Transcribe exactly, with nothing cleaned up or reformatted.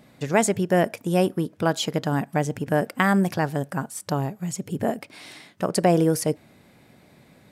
recipe book, the eight-week blood sugar diet recipe book, and the Clever Guts diet recipe book. Doctor Bailey also